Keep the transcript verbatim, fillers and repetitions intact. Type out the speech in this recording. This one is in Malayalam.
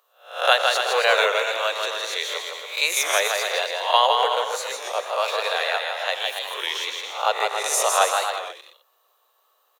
പോരാളികളെ ബഹുമാനിച്ചതിനു ശേഷം ഈ സ്മൈൽ ചെയ്യാൻ പാവപ്പെട്ട മുസ്ലിം അഭിഭാഷകനായ ഹനീഫ് ഖുറേഷി അദ്ദേഹത്തെ സഹായിച്ചു.